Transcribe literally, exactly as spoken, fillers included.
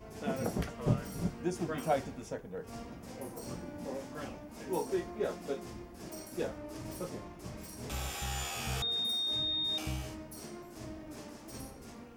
Satisfied. This would ground. Be tied to the secondary. Or, or, or ground. Well, they, yeah, but yeah, okay.